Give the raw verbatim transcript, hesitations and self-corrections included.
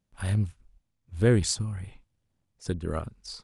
I am very sorry, said Durrance.